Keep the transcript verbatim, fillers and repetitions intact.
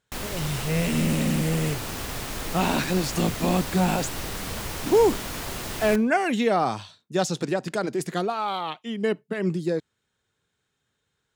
Αχ, στο podcast. Ενέργεια! Γεια σας παιδιά, τι κάνετε, είστε καλά? Είναι Πέμπτη.